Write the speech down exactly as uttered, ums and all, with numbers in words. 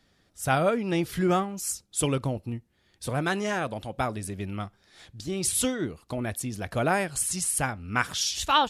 Ça a une influence sur le contenu, sur la manière dont on parle des événements. Bien sûr qu'on attise la colère si ça marche. Je suis fâche.